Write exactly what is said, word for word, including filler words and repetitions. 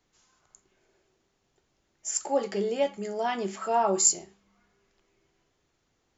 сколько лет милане в хаосе